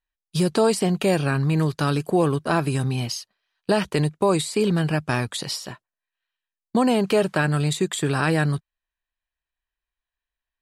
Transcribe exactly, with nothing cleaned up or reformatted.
Jo toisen kerran minulta oli kuollut aviomies, lähtenyt pois silmänräpäyksessä. Moneen kertaan olin syksyllä ajanut